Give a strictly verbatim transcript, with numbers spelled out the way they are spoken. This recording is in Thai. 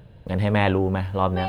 งั้นให้แม่รู้ไหมรอบนี้